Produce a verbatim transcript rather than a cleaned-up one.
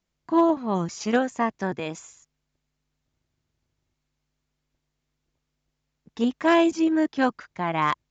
広報城里です。議会事務局から